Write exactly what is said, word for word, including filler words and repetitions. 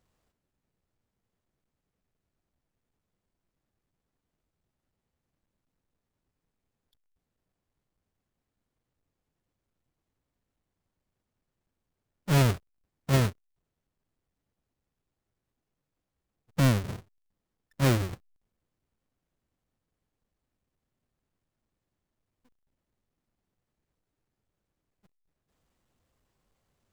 إمم، إمم. إمم، أيوه.